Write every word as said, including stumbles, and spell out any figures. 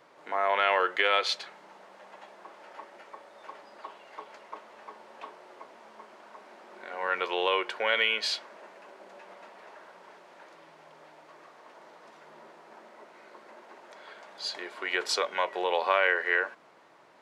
mile an hour gust. Now we're into the low twenties. See if we get something up a little higher here.